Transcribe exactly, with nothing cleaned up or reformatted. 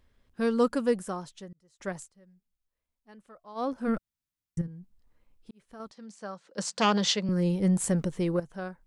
Her look of exhaustion distressed him, and for all her reason, he felt himself astonishingly in sympathy with her.